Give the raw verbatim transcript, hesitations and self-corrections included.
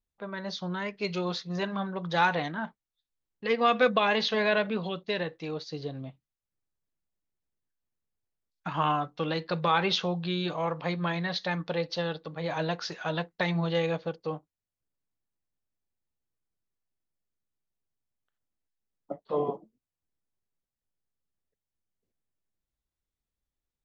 पे मैंने सुना है कि जो सीजन में हम लोग जा रहे हैं ना, लेकिन वहां पे बारिश वगैरह भी होते रहती है उस सीजन में। हाँ तो लाइक कब बारिश होगी और भाई माइनस टेम्परेचर, तो भाई अलग से अलग टाइम हो जाएगा फिर तो। तो